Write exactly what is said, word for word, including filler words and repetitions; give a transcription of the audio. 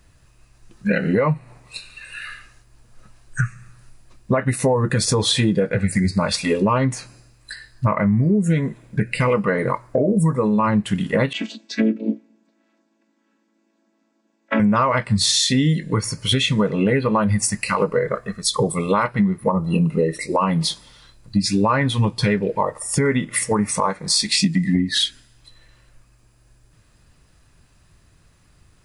There we go. Like before, we can still see that everything is nicely aligned. Now I'm moving the calibrator over the line to the edge of the table. And now I can see with the position where the laser line hits the calibrator if it's overlapping with one of the engraved lines. These lines on the table are thirty, forty-five and sixty degrees.